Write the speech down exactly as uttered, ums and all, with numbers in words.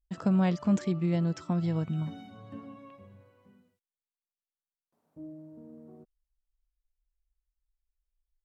comment elles contribuent à notre environnement.